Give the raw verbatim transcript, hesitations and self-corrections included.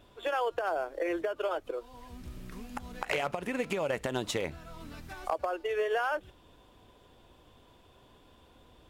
Función agotada en el Teatro Astro. ¿A partir de qué hora esta noche? A partir de las